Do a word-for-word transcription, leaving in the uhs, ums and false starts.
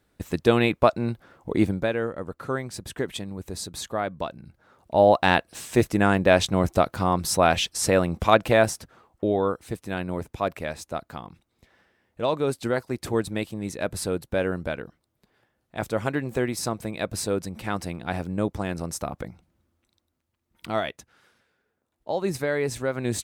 with the donate button, or even better, a recurring subscription with the subscribe button, all at fifty-nine north dot com slash sailing podcast or fifty-nine north podcast dot com. It all goes directly towards making these episodes better and better. After one hundred thirty-something episodes and counting, I have no plans on stopping. All right. All these various revenue